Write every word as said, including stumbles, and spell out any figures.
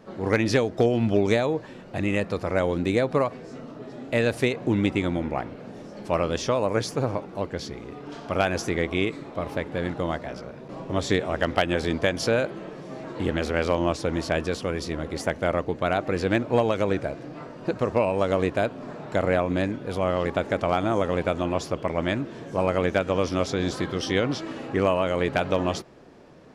Organitzeu com vulgueu, aniré tot arreu on digueu, però he de fer un míting a Montblanc. Fora d'això, la resta, el que sigui. Per tant, estic aquí perfectament com a casa. Home, sí, la campanya és intensa i, a més a més, el nostre missatge és claríssim. Aquí es tracta de recuperar precisament la legalitat. Però la legalitat que realment és la legalitat catalana, la legalitat del nostre Parlament, la legalitat de les nostres institucions i la legalitat del nostre